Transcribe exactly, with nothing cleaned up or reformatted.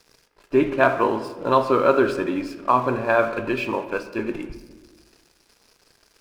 State capitals, and also other cities, often have additional festivities.